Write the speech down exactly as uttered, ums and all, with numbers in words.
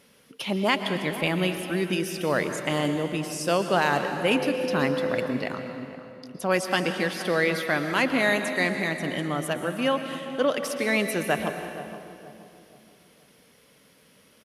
Connect with your family through these stories, and you'll be so glad they took the time to write them down. It's always fun to hear stories from my parents, grandparents, and in-laws that reveal little experiences that help